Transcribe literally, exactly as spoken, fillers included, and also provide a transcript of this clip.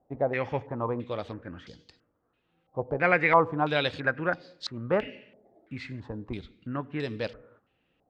de ojos que no ven, corazón que no siente. Cospedal ha llegado al final de la legislatura sin ver y sin sentir. No quieren ver.